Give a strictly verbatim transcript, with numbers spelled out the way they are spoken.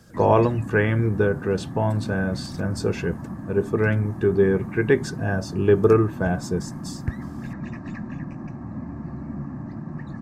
Column framed that response as censorship, referring to their critics as liberal fascists.